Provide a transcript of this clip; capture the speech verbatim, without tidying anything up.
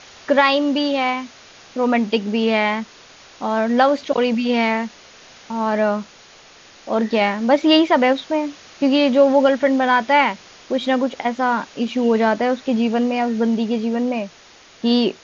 Crime भी है, romantic भी है, और लव स्टोरी भी है, और और क्या है, बस यही सब है उसमें। क्योंकि जो वो गर्लफ्रेंड बनाता है, कुछ ना कुछ ऐसा इशू हो जाता है उसके जीवन में या उस बंदी के जीवन में कि